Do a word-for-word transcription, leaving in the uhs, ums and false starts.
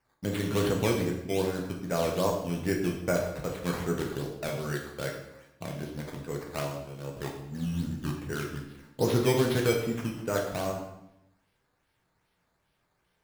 Mention Coach Appointment, you get four hundred fifty dollars off, and you'll get the best customer service you'll ever expect. Um, just mention Coach Collins, and they'll take really good care of you. Also, go over and check out T P dot com.